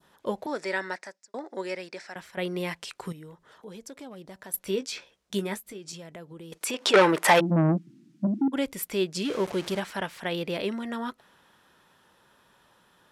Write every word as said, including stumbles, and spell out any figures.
Ũkũhũthĩra matatũ ũgereire barabara-inĩ ya Kikuyu, ũhĩtũke Waithaka stage nginya stage ya Dagoretti kilomita ĩmwe. Dagoretti stage ũkũingĩra barabara ĩrĩa ĩ mwena wa